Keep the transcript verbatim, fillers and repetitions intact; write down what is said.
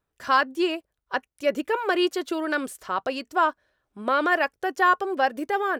खाद्ये अत्यधिकं मरीचचूर्णं स्थापयित्वा मम रक्तचापं वर्धितवान्।